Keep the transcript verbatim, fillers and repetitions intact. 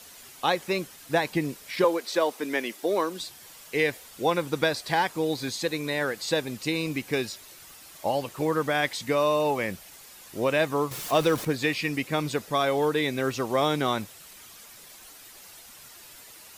I think that can show itself in many forms. If one of the best tackles is sitting there at seventeen because all the quarterbacks go and whatever other position becomes a priority and there's a run on